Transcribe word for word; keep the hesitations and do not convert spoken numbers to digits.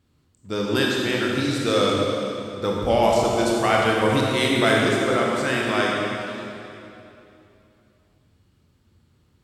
the Lynch Manor, he's the the boss of this project, or he anybody. This is what I'm saying, like